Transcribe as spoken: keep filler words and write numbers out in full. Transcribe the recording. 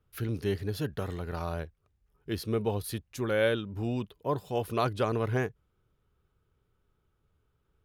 Film دیکھنے سے ڈر لگ رہا ہے۔ اس میں بہت سی چڑیل، بھوت اور خوفناک جانور ہیں۔